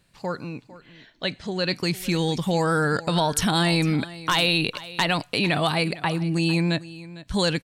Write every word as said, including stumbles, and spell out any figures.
important, like politically fueled horror of all time. I I don't, you know, I I lean politically